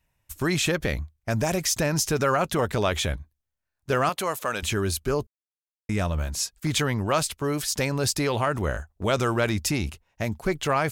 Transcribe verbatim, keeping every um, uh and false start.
free shipping, and that extends to their outdoor collection. Their outdoor furniture is built the elements, featuring rust-proof stainless steel hardware, weather-ready teak, and quick-dry